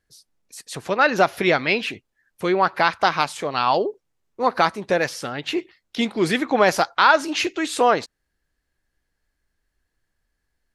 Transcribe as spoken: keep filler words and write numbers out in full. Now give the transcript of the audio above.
se eu for analisar friamente, foi uma carta racional, uma carta interessante, que inclusive começa as instituições.